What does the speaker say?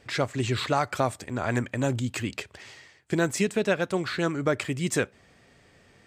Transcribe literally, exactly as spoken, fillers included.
Wirtschaftliche Schlagkraft in einem Energiekrieg. Finanziert wird der Rettungsschirm über Kredite.